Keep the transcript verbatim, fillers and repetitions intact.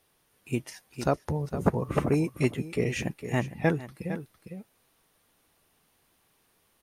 Its support for free education and healthcare.